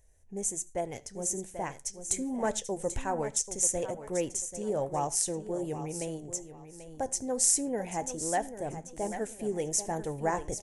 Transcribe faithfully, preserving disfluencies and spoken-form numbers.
Missus Bennet was in fact too much overpowered to say a great deal while Sir William remained, but no sooner had he left them than her feelings found a rapid